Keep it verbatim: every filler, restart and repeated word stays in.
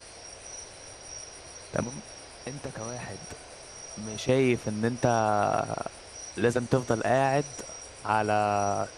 تمام. انت كواحد مش شايف ان انت لازم تفضل قاعد على